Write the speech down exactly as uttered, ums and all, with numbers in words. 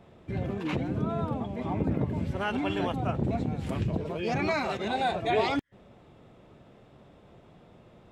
విశ్వనాథపల్లి వస్తా